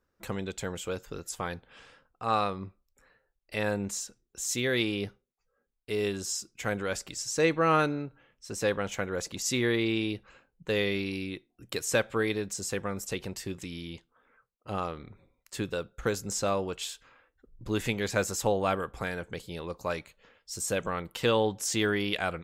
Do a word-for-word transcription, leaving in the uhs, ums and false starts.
coming to terms with, but it's fine. Um, and Ciri is trying to rescue Sisebron. Sisebron's trying to rescue Ciri. They get separated. Sisebron's taken to the um to the prison cell, which Bluefingers has this whole elaborate plan of making it look like Sisebron killed Ciri out of